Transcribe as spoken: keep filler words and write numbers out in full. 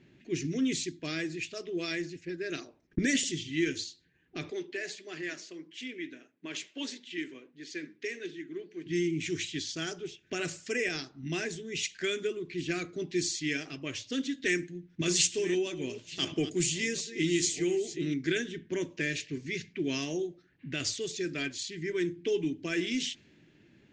municipais, estaduais e federal. Nestes dias, acontece uma reação tímida, mas positiva, de centenas de grupos de injustiçados para frear mais um escândalo que já acontecia há bastante tempo, mas estourou agora. Há poucos dias, iniciou um grande protesto virtual da sociedade civil em todo o país,